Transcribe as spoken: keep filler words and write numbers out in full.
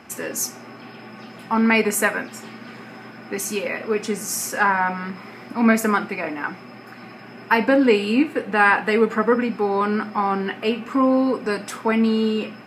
on May the seventh this year, which is um, almost a month ago now. I believe that they were probably born on April the twenty-eighth